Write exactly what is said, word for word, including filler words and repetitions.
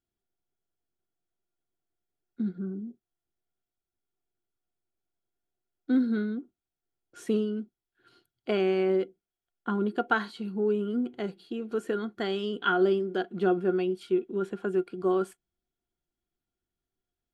Uhum. Uhum. Sim. Eh, a única parte ruim é que você não tem, além da de obviamente você fazer o que gosta